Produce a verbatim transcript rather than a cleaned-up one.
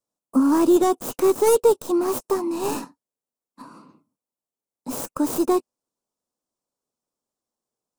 終わりが近づいてきましたね。少しだけ